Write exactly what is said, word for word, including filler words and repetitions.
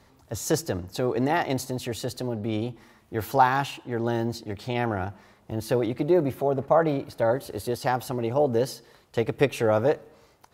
a system. So in that instance, your system would be your flash, your lens, your camera. And so what you could do before the party starts is just have somebody hold this, take a picture of it,